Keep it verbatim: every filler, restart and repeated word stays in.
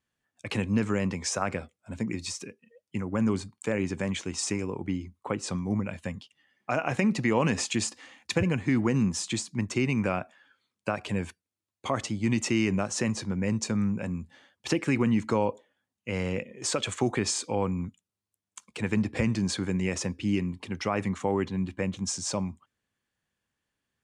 a kind of never-ending saga. And I think they just, you know, when those ferries eventually sail, it will be quite some moment, I think. I, I think, to be honest, just depending on who wins, just maintaining that that kind of party unity and that sense of momentum, and particularly when you've got uh, such a focus on kind of independence within the S N P and kind of driving forward an independence in some